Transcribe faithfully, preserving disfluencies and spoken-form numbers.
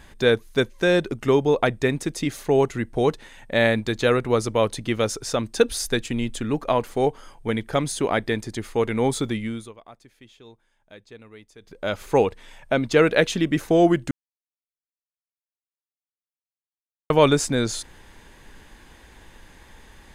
the, the third global identity fraud report. And uh, Jared was about to give us some tips that you need to look out for when it comes to identity fraud and also the use of artificial uh, generated uh, fraud. Um, Jared, actually, before we do have our listeners